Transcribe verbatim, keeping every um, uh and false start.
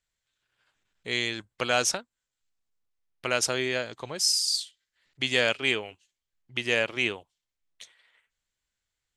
El Plaza, Plaza Villa, ¿cómo es? Villa de Río, Villa de Río.